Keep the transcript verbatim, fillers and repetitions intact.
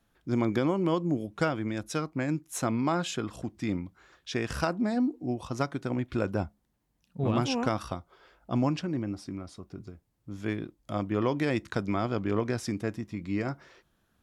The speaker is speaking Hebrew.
זה מנגנון מאוד מורכב, היא מייצרת מעין צמה של חוטים, שאחד מהם הוא חזק יותר מפלדה. ממש ככה. המון שנים מנסים לעשות את זה. והביולוגיה התקדמה, והביולוגיה הסינתטית הגיעה,